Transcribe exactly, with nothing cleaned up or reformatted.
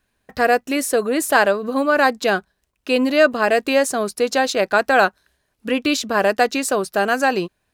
वाठारांतलीं सगळीं सार्वभौम राज्यां केंद्रीय भारतीय संस्थेच्या शेकातळा ब्रिटीश भारताचीं संस्थानां जालीं.